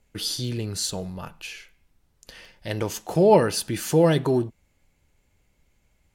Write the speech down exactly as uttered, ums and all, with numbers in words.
healing so much. And of course, before I go